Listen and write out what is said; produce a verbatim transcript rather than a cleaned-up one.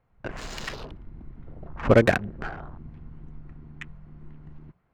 for a gun.